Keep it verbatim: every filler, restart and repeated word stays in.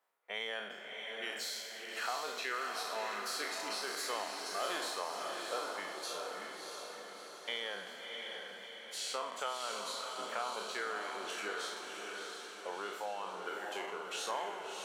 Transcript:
and it's commentaries on sixty-six songs, not his songs, other people's songs. And sometimes the commentary was just a riff on the particular song.